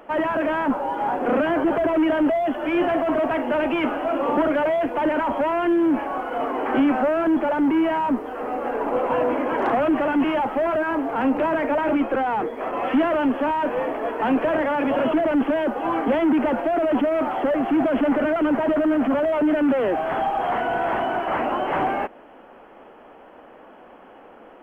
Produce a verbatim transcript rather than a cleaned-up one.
Llarga, recupera el Mirandés, pisa en contraatac de l'equip burgalès, tallarà Font, i Font que l'envia, Font que l'envia fora, encara que l'àrbitre s'hi ha avançat, encara que l'àrbitre s'hi ha avançat, i ha indicat fora de joc, situació reglamentària d'un jugador del Mirandés.